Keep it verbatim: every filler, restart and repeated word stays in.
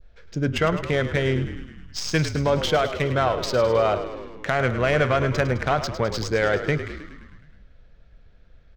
to the Trump campaign since the mugshot came out. So uh, kind of land of unintended consequences there. I think